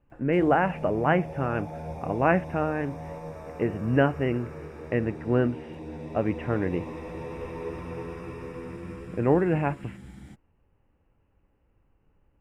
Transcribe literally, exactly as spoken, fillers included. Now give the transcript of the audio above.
may last a lifetime. A lifetime is nothing in the glimpse of eternity. In order to have